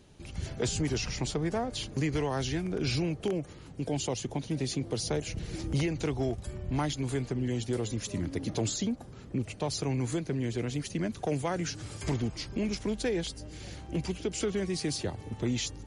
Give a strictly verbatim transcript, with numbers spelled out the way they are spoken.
Assumir as responsabilidades, liderou a agenda, juntou um consórcio com trinta e cinco parceiros e entregou mais de noventa milhões de euros de investimento. Aqui estão cinco, no total serão noventa milhões de euros de investimento com vários produtos. Um dos produtos é este, um produto absolutamente essencial. O país